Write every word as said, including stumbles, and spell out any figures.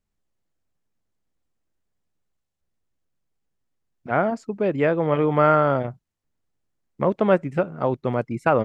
Ah, súper, ya como algo más, más automatizado, automatizado,